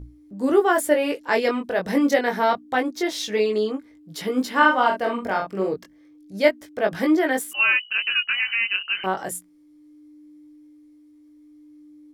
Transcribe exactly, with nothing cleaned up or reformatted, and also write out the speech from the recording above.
गुरुवासरे अयं प्रभञ्जनः पञ्च श्रेणीं झञ्झावातं प्राप्नोत्, यत् प्रभञ्जनस्य अस्ति।